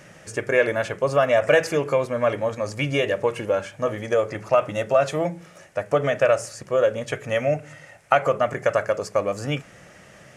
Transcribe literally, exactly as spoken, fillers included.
Ste prijali naše pozvanie a pred chvíľkou sme mali možnosť vidieť a počuť váš nový videoklip Chlapi neplačú. Tak poďme teraz si povedať niečo k nemu. Ako napríklad takáto skladba vznikla?